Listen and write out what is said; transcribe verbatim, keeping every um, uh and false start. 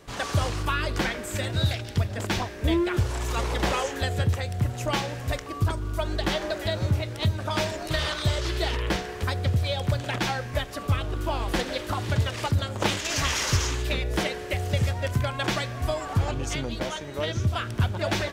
The profile banks and lick with this punk nigga. Slump your roll as I take control. Take your tongue from the end of then hit and hold. Now let it down. How you feel when the herb got you by the balls and you're coughing up a lung in your head? You can't shake that nigga that's gonna break food on anyone.